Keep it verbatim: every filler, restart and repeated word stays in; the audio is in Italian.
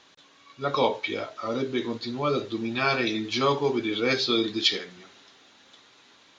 La coppia avrebbe continuato a dominare il gioco per il resto del decennio.